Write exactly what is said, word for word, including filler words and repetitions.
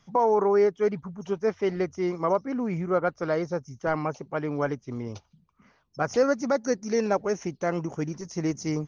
pa o ro etswe diphuputso tse felletseng mabapi le ho hirwa ka tsela e sa tsitsang masepaleng wa Letsemeng. Basebetsi ba qetileng nako e fetang dikgwedi tse tsheletseng